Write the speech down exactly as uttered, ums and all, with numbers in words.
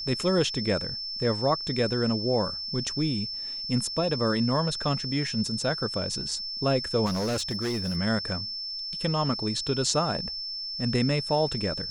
They flourish together, they have rocked together in a war, which we, in spite of our enormous contributions and sacrifices, like though in a less degree than America, economically stood aside, and they may fall together,